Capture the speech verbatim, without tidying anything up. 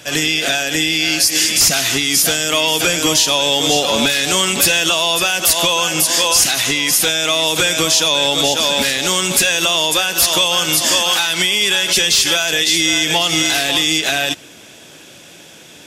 علی علیست صحیفه را بگشا مؤمنون تلاوت کن، صحیفه را بگشا مؤمنون تلاوت کن، امیر کشور ایمان علی علی